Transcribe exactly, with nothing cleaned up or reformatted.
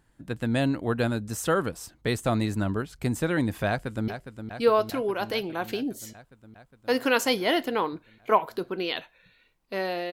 that the men were done a disservice based on these numbers, considering the fact that the fact that the fact Jag tror att änglar finns. Jag hade kunnat säga det till någon rakt upp och ner. Eh,